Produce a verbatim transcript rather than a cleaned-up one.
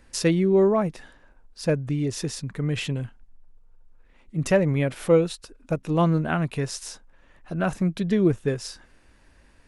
"So you were right," said the Assistant Commissioner, "in telling me at first that the London anarchists had nothing to do with this.